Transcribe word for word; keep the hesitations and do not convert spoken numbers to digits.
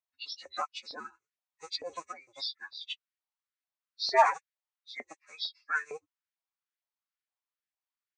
She did not choose on, which will bring disgust. Sir, said the priest, frowning.